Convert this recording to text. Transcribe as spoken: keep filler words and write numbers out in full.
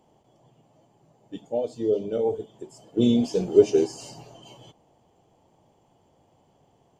Because you know its dreams and wishes.